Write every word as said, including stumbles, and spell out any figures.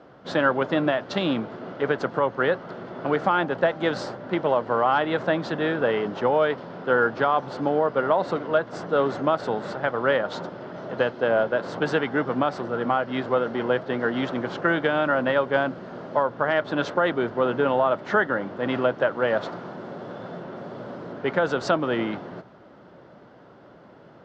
center within that team if it's appropriate. And we find that that gives people a variety of things to do. They enjoy their jobs more, but it also lets those muscles have a rest. That, uh, that specific group of muscles that they might have used, whether it be lifting or using a screw gun or a nail gun, or perhaps in a spray booth where they're doing a lot of triggering, they need to let that rest. Because of some of the